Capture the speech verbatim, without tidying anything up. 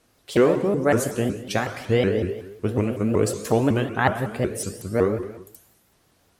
Kilburn resident Jack Cleary was one of the most prominent advocates of the road.